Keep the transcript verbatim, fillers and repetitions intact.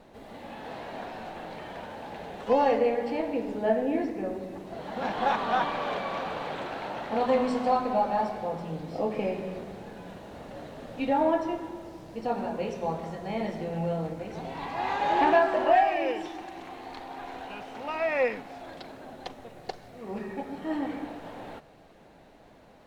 Boy, they were champions eleven years ago. I don't think we should talk about basketball teams. Okay. You don't want to? We talk about baseball because Atlanta's doing well in baseball. How about the Braves? The Slaves!